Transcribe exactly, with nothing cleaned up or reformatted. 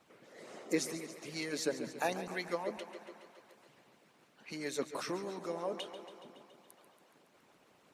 is that he is an angry God, he is a cruel God,